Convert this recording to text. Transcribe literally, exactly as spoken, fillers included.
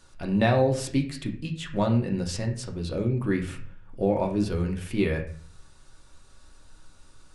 A knell speaks to each one in the sense of his own grief or of his own fear.